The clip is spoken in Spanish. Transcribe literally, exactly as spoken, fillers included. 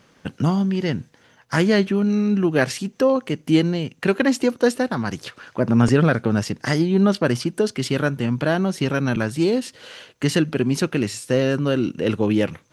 No, miren, ahí hay un lugarcito que tiene, creo que en este tiempo todo está en amarillo, cuando nos dieron la recomendación. Ahí hay unos barecitos que cierran temprano, cierran a las diez, que es el permiso que les está dando el, el gobierno.